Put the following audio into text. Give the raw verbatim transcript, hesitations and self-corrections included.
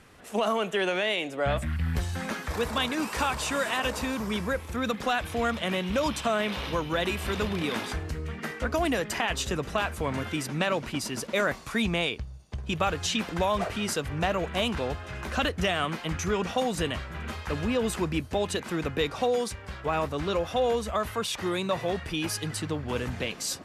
Flowing through the veins, bro. With my new cocksure attitude, we rip through the platform, and in no time, we're ready for the wheels. They're going to attach to the platform with these metal pieces Eric pre-made. He bought a cheap long piece of metal angle, cut it down, and drilled holes in it. The wheels would be bolted through the big holes, while the little holes are for screwing the whole piece into the wooden base.